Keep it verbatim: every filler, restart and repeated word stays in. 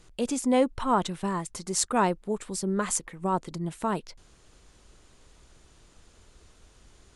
It is no part of ours to describe what was a massacre rather than a fight.